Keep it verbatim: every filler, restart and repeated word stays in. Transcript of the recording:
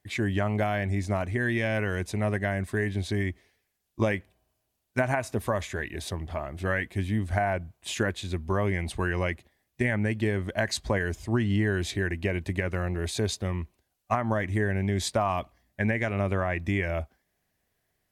you're a young guy and he's not here yet, or it's another guy in free agency, like that has to frustrate you sometimes, right? Because you've had stretches of brilliance where you're like, damn, they give X player three years here to get it together under a system. I'm right here in a new stop, and they got another idea.